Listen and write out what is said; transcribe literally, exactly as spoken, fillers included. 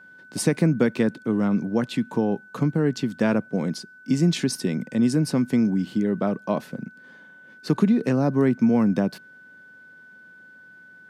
The second bucket around what you call comparative data points is interesting and isn't something we hear about often. So could you elaborate more on that?